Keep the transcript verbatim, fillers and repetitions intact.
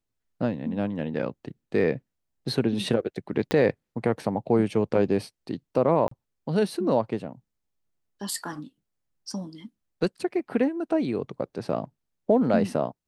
何々何々だよって言って、で、それで調べてくれて、お客様こういう状態ですって言ったら、それ済むわけじゃん。確かに。そうね。ぶっちゃけクレーム対応とかってさ、本来さ、